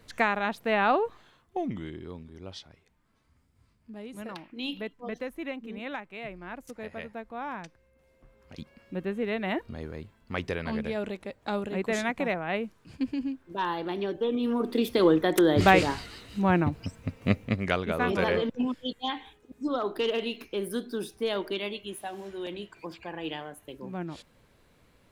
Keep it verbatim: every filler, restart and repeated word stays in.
Eskar, aste hau? Ongi, ongi, lasai. Bai, bueno, bet, bete ziren kinielak, eh, Aimar, zuka aipatutakoak. Bai. Bete ziren, eh? Bai, bai. Maiterenak ere. Ongi aurrek, aurrek Maiterenak ere, bai. Bai, baina Demi Moore triste hueltatu da. Bai, bueno. Galgadot ere. Demi Moore du aukerarik, ez dut uste aukerarik izango duenik Oskarra irabazteko. Bueno.